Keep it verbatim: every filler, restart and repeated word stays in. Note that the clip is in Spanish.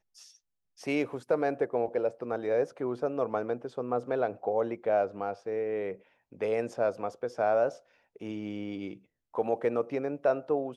Sí, justamente como que las tonalidades que usan normalmente son más melancólicas, más eh, densas, más pesadas y como que no tienen tanto uso